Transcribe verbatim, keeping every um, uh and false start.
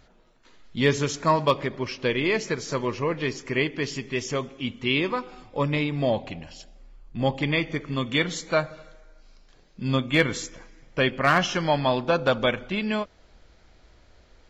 Jėzus kalba kaip užtarėjas ir savo žodžiais kreipiasi tiesiog į tėvą, o ne į mokinius. Mokiniai tik nugirsta, nugirsta. Tai prašymo malda dabartinių